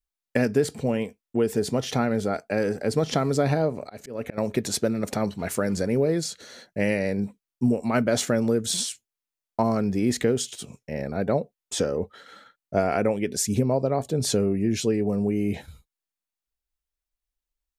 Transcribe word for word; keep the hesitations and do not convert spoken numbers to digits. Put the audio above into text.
at this point, with as much time as I as, as much time as I have, I feel like I don't get to spend enough time with my friends anyways. And my best friend lives on the East Coast and I don't, so uh, I don't get to see him all that often. So usually when we